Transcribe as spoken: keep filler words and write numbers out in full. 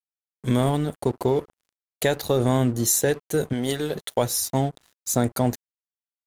Morne Coco quatre-vingt-dix-sept mille trois cent cinquante.